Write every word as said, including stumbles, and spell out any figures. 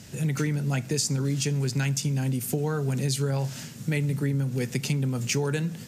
An agreement like this in the region was nineteen ninety-four when Israel made an agreement with the Kingdom of Jordan